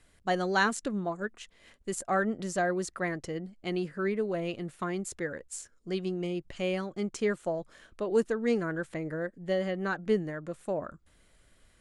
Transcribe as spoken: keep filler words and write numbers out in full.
By the last of March, this ardent desire was granted, and he hurried away in fine spirits, leaving May pale and tearful, but with a ring on her finger that had not been there before.